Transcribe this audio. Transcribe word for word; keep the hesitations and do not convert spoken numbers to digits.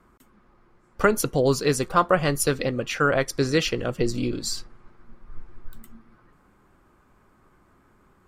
Principles is a comprehensive and mature exposition of his views.